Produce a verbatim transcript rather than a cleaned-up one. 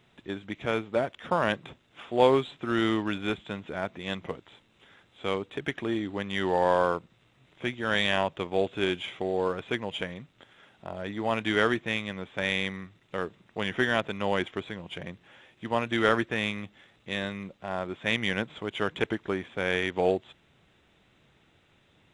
is because that current flows through resistance at the inputs. So typically when you are figuring out the voltage for a signal chain, uh, you want to do everything in the same, or when you're figuring out the noise for a signal chain, you want to do everything in uh, the same units, which are typically, say, volts,